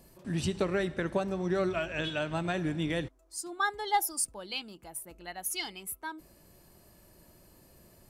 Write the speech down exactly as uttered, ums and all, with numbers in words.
Luisito Rey, pero cuando murió la, la mamá de Luis Miguel. Sumándole a sus polémicas declaraciones, también